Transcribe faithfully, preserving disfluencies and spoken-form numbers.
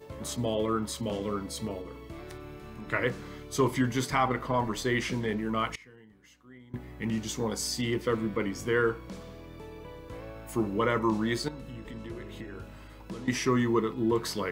smaller and smaller and smaller. Okay, so if you're just having a conversation and you're not sharing your screen and you just want to see if everybody's there for whatever reason, you can do it here. Let me show you what it looks like.